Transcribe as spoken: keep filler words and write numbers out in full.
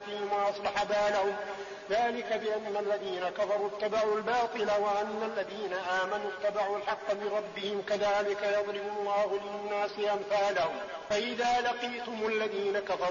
فيما أصبح بالهم ذلك بأن الذين كفروا اتبعوا الباطل وأن الذين آمنوا اتبعوا الحق من ربهم كذلك يضرب الله للناس أمثالهم فإذا لقيتم الذين كفروا